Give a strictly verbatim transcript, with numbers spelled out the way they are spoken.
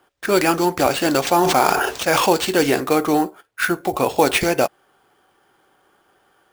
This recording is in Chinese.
这两种表现的方法在后期的演歌中是不可或缺的。